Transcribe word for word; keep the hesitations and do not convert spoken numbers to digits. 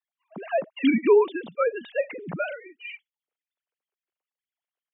Two daughters by the second marriage.